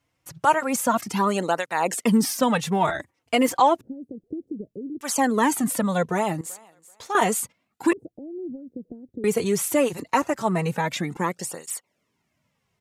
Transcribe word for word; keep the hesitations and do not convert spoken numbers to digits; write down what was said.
buttery soft Italian leather bags, and so much more. And it's all priced at fifty to eighty percent less than similar brands. Plus, Quince only works with factories that use safe and ethical manufacturing practices.